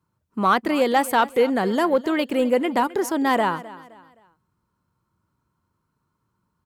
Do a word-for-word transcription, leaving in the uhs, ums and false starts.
மாத்திரை எல்லாம் சாப்பிட்டு நல்லா ஒத்துழைக்கிறீங்கன்னு டாக்டர் சொன்னாரா?